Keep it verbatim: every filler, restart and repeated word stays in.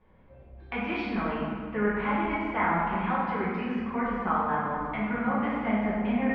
Additionally, the repetitive sound can help to reduce cortisol levels and promote a sense of inner